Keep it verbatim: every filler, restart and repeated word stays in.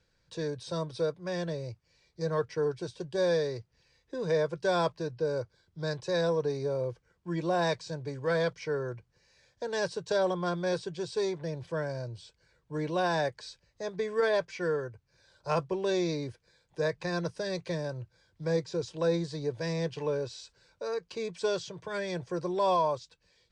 sums up many in our churches today who have adopted the mentality of relax and be raptured. And that's the title of my message this evening, friends. Relax and be raptured. I believe that kind of thinking makes us lazy evangelists, uh, keeps us from praying for the lost,